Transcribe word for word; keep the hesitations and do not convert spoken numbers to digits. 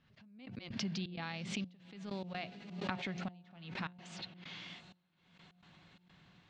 commitment to D E I seemed to fizzle away after twenty twenty passed.